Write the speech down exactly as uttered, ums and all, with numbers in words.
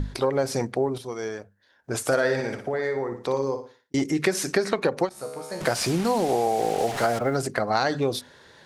controla ese impulso de, de estar ahí en el juego y todo. ¿Y, y qué es, qué es lo que apuesta? ¿Apuesta en casino o, o carreras de caballos?